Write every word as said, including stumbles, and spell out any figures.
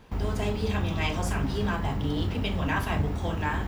โดจะให้พี่ทำยังไงเขาสั่งพี่มาแบบนี้พี่เป็นหัวหน้าฝ่ายบุคคลนะ